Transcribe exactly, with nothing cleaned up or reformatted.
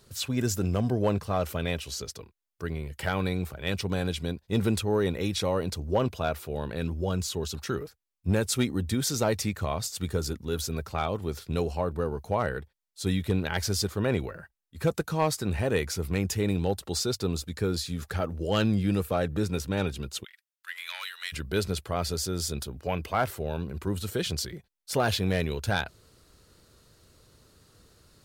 Suite is the number one cloud financial system, bringing accounting, financial management, inventory, and H R into one platform and one source of truth. NetSuite reduces I T costs because it lives in the cloud with no hardware required, so you can access it from anywhere. You cut the cost and headaches of maintaining multiple systems because you've got one unified business management suite. Bringing all your major business processes into one platform improves efficiency, slashing manual tasks.